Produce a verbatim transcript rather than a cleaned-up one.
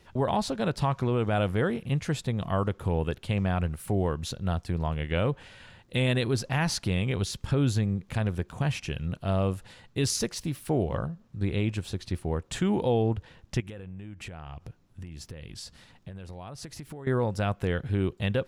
We're also going to talk a little bit about a very interesting article that came out in Forbes not too long ago. And it was asking, it was posing kind of the question of, is sixty-four, the age of sixty-four, too old to get a new job these days? And there's a lot of sixty-four-year-olds out there who end up